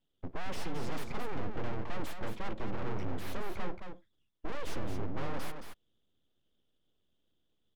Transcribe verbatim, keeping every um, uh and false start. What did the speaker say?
Пасек за скромный промокал с потертой дорожной сумкой, носом улыбался.